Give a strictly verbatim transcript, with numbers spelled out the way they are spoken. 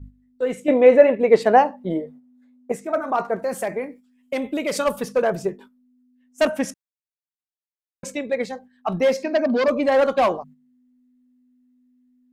तो इसकी major implication है ये। इसके बाद हम बात करते हैं second, implication of fiscal deficit. Sir fiscal की इंप्लीकेशन, अब देश के अंदर अगर बोरो की जाएगा तो क्या होगा,